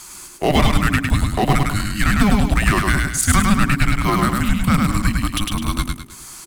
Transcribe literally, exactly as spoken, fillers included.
அவரது நடிப்பு அவருக்கு இரண்டாவது முறையாக சிறந்த நடிகருக்கான விருதை பெற்றது.